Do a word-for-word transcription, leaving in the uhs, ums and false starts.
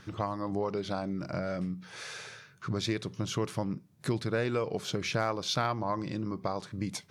gehangen worden zijn um, gebaseerd op een soort van culturele of sociale samenhang in een bepaald gebied.